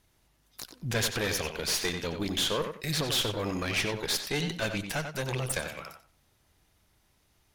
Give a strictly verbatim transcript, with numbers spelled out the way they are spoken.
Després del castell de Windsor, és el segon major castell habitat d'Anglaterra.